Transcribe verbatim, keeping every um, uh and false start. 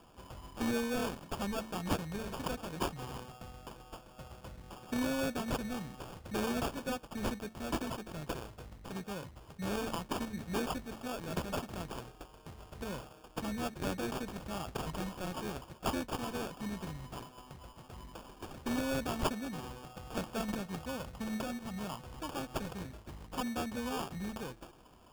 수요일 밤 방송을 시작하겠습니다. 수요일 방송은 매일 새벽 두 시부터 세 시까지, 그리고 매일 아침 네 시부터 여섯 시까지, 또 저녁 여덟 시부터 오전까지 실차를 보내드립니다. 수요일 방송은 객관적이고 공정하며 포괄적인 한반도와 미국,